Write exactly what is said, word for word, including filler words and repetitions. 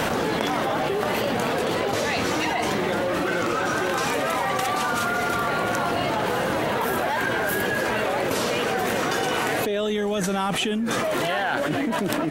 Failure was an option. Yeah.